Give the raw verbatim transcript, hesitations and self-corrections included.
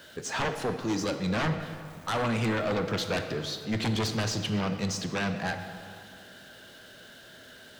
If it's helpful, please let me know. I want to hear other perspectives. You can just message me on Instagram at